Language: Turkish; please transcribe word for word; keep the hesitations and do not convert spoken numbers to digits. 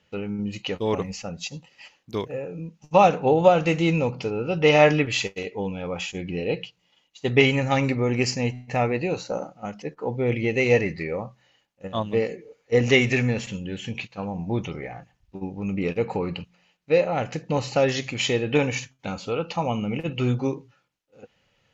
müzik yapan Doğru. insan için. Doğru. E, var, o var dediğin noktada da değerli bir şey olmaya başlıyor giderek. İşte beynin hangi bölgesine hitap ediyorsa artık o bölgede yer ediyor. E, Anladım. ve el değdirmiyorsun, diyorsun ki tamam budur yani. Bu, bunu bir yere koydum. Ve artık nostaljik bir şeye dönüştükten sonra tam anlamıyla duygu